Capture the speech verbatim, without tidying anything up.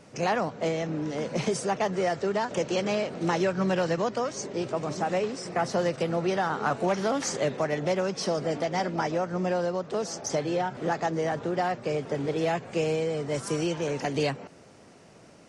Claro, eh, es la candidatura que tiene mayor número de votos y, como sabéis, caso de que no hubiera acuerdos, eh, por el mero hecho de tener mayor número de votos, sería la candidatura que tendría que decidir la alcaldía.